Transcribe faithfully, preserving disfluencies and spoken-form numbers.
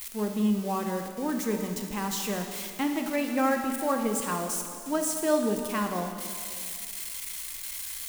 for being watered or driven to pasture, and the great yard before his house was filled with cattle.